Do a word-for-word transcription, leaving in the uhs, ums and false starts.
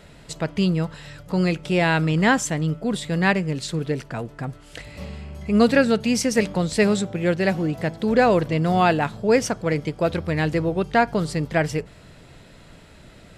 Patiño, con el que amenazan incursionar en el sur del Cauca. En otras noticias, el Consejo Superior de la Judicatura ordenó a la jueza cuarenta y cuatro penal de Bogotá concentrarse